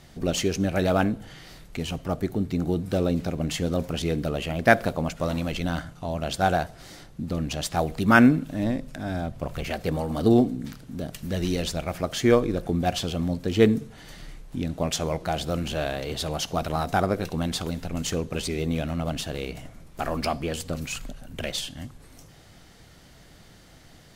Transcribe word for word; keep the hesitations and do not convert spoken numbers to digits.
La població és més rellevant, que és el propi contingut de la intervenció del president de la Generalitat, que com es poden imaginar a hores d'ara doncs està ultimant, eh, eh, però que ja té molt madur de, de dies de reflexió i de converses amb molta gent, i en qualsevol cas doncs, eh, és a les quatre de la tarda que comença la intervenció del president i jo no n'avançaré per raons òbvies doncs, res. Eh.